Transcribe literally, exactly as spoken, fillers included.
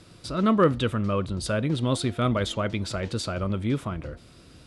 A number of different modes and settings, mostly found by swiping side to side on the viewfinder.